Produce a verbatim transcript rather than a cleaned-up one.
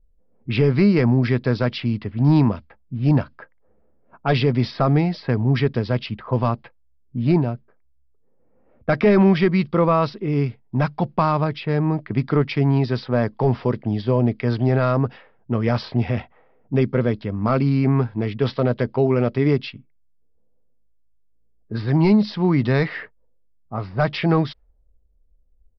že vy je můžete začít vnímat jinak a že vy sami se můžete začít chovat jinak. Také může být pro vás i nakopávačem k vykročení ze své komfortní zóny ke změnám, no jasně, nejprve těm malým, než dostanete koule na ty větší. Změň svůj dech a začnou